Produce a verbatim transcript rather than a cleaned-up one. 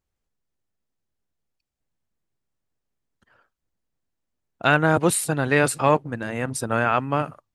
انا بص، انا ليا اصحاب من ايام ثانويه عامه.